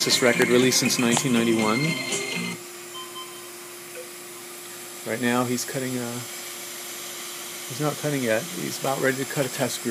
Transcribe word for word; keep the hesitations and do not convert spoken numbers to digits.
This record released since nineteen ninety-one. Right now he's cutting a, he's not cutting yet, he's about ready to cut a test group.